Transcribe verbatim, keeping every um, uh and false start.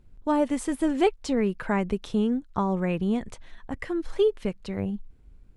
"Why, this is a victory!" cried the king, all radiant. "A complete victory!"